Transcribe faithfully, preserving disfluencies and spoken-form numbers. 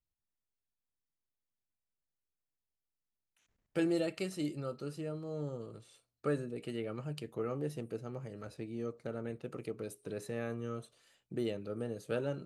Pues mira que sí, nosotros íbamos, pues desde que llegamos aquí a Colombia sí empezamos a ir más seguido, claramente, porque pues trece años viviendo en Venezuela,